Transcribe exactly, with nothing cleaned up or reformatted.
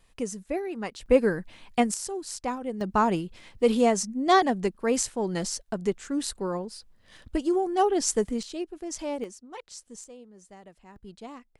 is very much bigger and so stout in the body that he has none of the gracefulness of the true squirrels, but you will notice that the shape of his head is much the same as that of Happy Jack.